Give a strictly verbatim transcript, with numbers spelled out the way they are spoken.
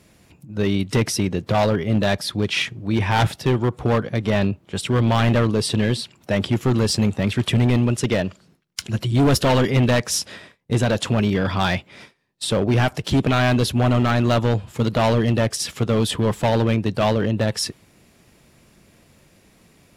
the D X Y, the dollar index, which we have to report again, just to remind our listeners, thank you for listening, thanks for tuning in once again, that the U S dollar index is at a twenty-year high. So we have to keep an eye on this one oh nine level for the dollar index. For those who are following the dollar index,